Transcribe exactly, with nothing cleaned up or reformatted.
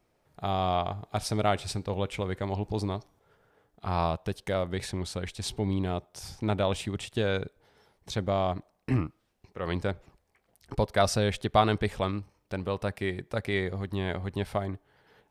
A, a jsem rád, že jsem tohle člověka mohl poznat. A teďka bych si musel ještě vzpomínat na další, určitě třeba, promiňte, potkal se Štěpánem Pichlem, ten byl taky, taky hodně, hodně fajn.